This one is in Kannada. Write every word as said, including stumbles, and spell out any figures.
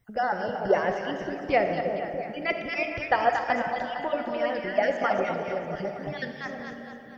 ಆಗ ಬ್ಯಾಸಗಿ ಸುಟ್ಟಿ ಆಗಿದೆ ದಿನಕ್ಕೆ ಎಂಟು ತಾಸು ನನ್ನ ಕೀಬೋರ್ಡ್ ಮೇಲೆ ರಿಯಾಜ್ ಮಾಡಿದ್ದೆ